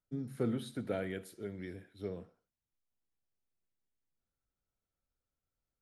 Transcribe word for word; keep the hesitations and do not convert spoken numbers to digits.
Verluste da jetzt irgendwie so?